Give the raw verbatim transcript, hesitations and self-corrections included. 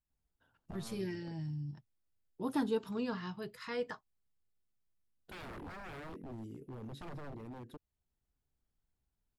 而且嗯，我感觉朋友还会开导。对，因为你我们现在这个年龄。